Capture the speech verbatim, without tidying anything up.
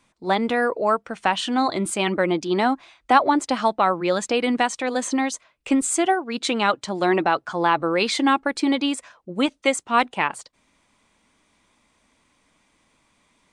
lender, or professional in San Bernardino that wants to help our real estate investor listeners, consider reaching out to learn about collaboration opportunities with this podcast.